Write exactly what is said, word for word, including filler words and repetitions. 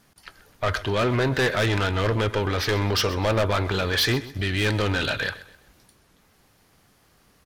Actualmente hay una enorme población musulmana bangladesí viviendo en el área.